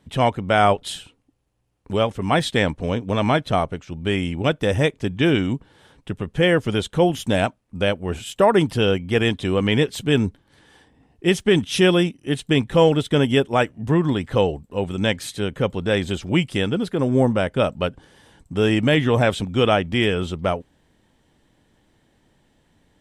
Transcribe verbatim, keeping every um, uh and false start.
talk about, well, from my standpoint, one of my topics will be what the heck to do to prepare for this cold snap that we're starting to get into. I mean, it's been it's been chilly. It's been cold. It's going to get, like, brutally cold over the next uh, couple of days this weekend, and it's going to warm back up. But the major will have some good ideas about